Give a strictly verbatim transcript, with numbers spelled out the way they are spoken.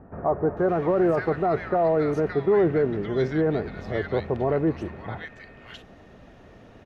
Ako je cena goriva kod nas kao i u nekoj drugoj zemlji, razvijenoj, to što mora biti.